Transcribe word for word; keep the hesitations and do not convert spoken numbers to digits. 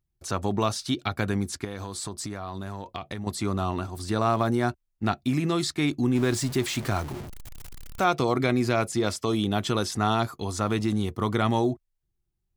sa v oblasti akademického, sociálneho a emocionálneho vzdelávania na Illinoiskej univerzite v Chicagu. Táto organizácia stojí na čele snách o zavedenie programov,